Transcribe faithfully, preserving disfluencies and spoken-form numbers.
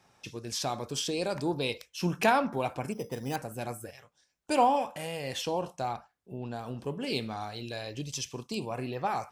del sabato sera, dove sul campo la partita è terminata zero a zero, però è sorta una, un problema. Il giudice sportivo ha rilevato